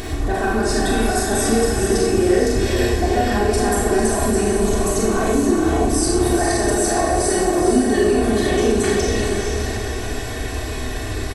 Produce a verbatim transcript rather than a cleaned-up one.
Da fragt man sich natürlich, was passiert mit dem Geld. Leider kann ich das ganz offensichtlich nicht aus dem eigenen Haus. Und vielleicht hat das ja auch seine Gründe, die auch nicht rechtlich